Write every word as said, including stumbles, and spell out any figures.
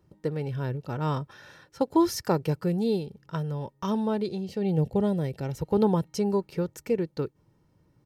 って目に入るから、そこしか逆にあのあんまり印象に残らないから、そこのマッチングを気をつけると